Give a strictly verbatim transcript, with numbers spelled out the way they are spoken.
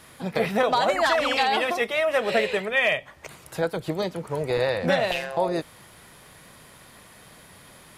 원체 민영 씨 게임을 잘 못하기 때문에 제가 좀 기분이 좀 그런 게 네. 어,